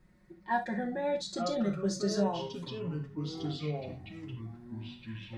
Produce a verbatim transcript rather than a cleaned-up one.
After her marriage to Dimit was dissolved.